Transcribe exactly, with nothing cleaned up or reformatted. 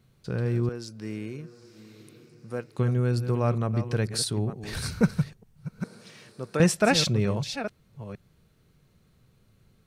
C U S D, Vertcoin U S dolar na Bitrexu. No to je strašný, jo.